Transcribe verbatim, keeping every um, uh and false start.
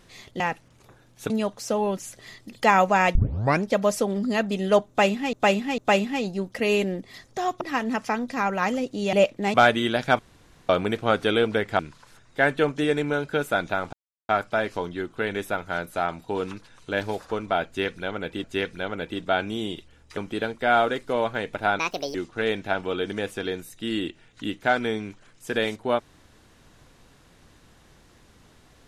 là nhục Seoul กล่าวว่าจะบ่ส่งเรือบินลบไปให้ไปให้ไปให้ยูเครนต่อประธานรับฟังข่าวรายละเอียดและในบายดีแล้วครับมื้อนี้พอจะเริ่มด้วยคำการโจมตีในเมืองเคอร์ซานทางภาคใต้ของยูเครนได้สังหารสามคนและหกคนบาดเจ็บในวันอาทิตย์เจ็บในวันอาทิตย์บานี้โจมตีดังกล่าวได้ก่อให้ประธานาธิบดียูเครนท่านโวโลดิเมียร์เซเลนสกี้อีกครั้งหนึ่งแสดงความ